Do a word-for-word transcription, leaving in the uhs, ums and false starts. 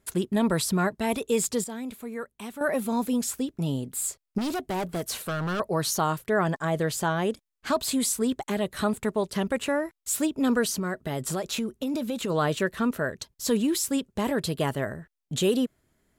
Sleep Number Smart Bed is designed for your ever-evolving sleep needs. Need a bed that's firmer or softer on either side? Helps you sleep at a comfortable temperature? Sleep Number Smart Beds let you individualize your comfort, so you sleep better together. J D